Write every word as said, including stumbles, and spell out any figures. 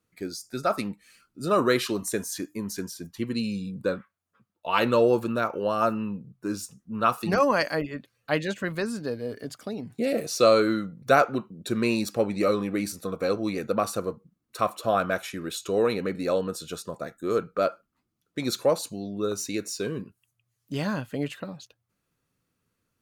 because there's nothing, there's no racial insens- insensitivity that I know of in that one. There's nothing. No, I I, I just revisited it. It's clean. Yeah, so that would, to me, is probably the only reason it's not available yet. They must have a tough time actually restoring it. Maybe the elements are just not that good, but fingers crossed we'll uh, see it soon. Yeah, fingers crossed.